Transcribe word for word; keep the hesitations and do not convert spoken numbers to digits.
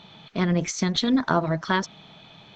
and an extension of our class